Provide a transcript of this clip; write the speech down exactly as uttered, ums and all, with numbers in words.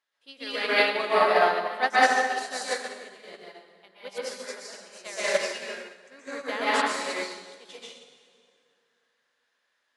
Peter rang the doorbell, pressed the certificate, and whispered something to Sarah. Drew her downstairs to the kitchen.